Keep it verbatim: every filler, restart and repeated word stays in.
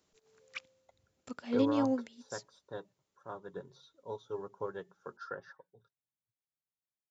Поколение Baroque убийц. Sextet Providence also recorded for Threshold.